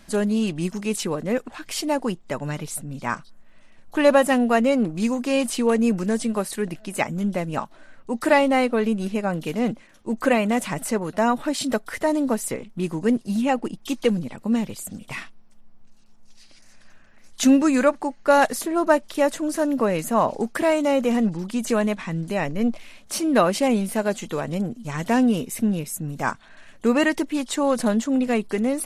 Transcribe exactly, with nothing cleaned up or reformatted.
여전히 미국의 지원을 확신하고 있다고 말했습니다. 쿨레바 장관은 미국의 지원이 무너진 것으로 느끼지 않는다며 우크라이나에 걸린 이해관계는 우크라이나 자체보다 훨씬 더 크다는 것을 미국은 이해하고 있기 때문이라고 말했습니다. 중부 유럽 국가 슬로바키아 총선거에서 우크라이나에 대한 무기 지원에 반대하는 친러시아 인사가 주도하는 야당이 승리했습니다. 로베르트 피초 전 총리가 이끄는